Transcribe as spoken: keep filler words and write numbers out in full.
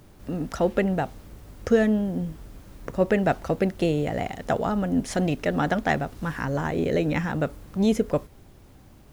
เขาเป็นแบบเพื่อนเขาเป็นแบบเขาเป็นเกย์อะแหละแต่ว่ามันสนิทกันมาตั้งแต่แบบมหาลัยอะไรเงี้ยค่ะแบบยี่สิบกว่า